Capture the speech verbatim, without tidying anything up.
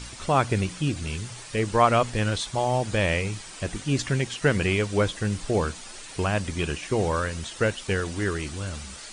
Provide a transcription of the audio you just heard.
o'clock in the evening, they brought up in a small bay at the eastern extremity of Western Port, glad to get ashore and stretch their weary limbs.